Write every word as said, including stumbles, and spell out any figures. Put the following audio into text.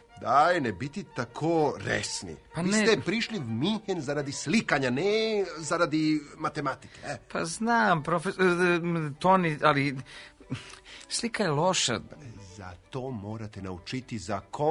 Daj, ne biti tako resni. Pa Vi ne... ste prišli v Minhen zaradi slikanja, ne zaradi matematike. Eh? Pa znam, profesor, Toni, ali slika je loša. Zato morate naučiti zakon.